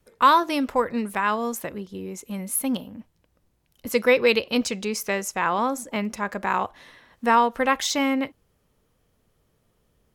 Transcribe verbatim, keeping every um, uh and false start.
all the important vowels that we use in singing. It's a great way to introduce those vowels and talk about vowel production.